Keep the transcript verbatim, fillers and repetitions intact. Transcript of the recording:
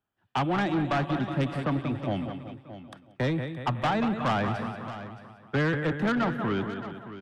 I want to invite you to take something home. Okay? Abide in Christ, bear eternal fruit,